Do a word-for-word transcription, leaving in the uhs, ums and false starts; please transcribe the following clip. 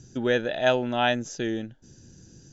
with L nine soon.